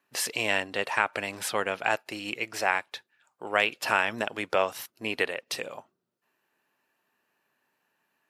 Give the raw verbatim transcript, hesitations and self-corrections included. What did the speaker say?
and it happening sort of at the exact right time that we both needed it to.